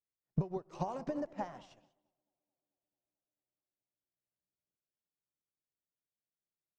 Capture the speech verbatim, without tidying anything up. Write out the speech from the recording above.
But we're caught up in the passion.